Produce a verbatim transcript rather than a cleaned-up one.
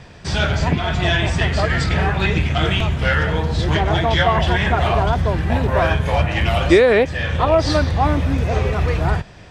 Service in nineteen eighty-six, it is currently the only variable sweep-wing geometry aircraft operated by the United States Air Force.